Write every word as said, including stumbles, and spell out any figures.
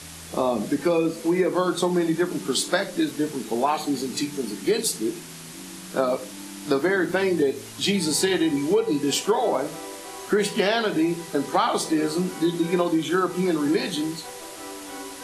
Uh, because we have heard so many different perspectives, different philosophies and teachings against it. Uh, the very thing that Jesus said that he wouldn't destroy, Christianity and Protestantism, you know, these European religions,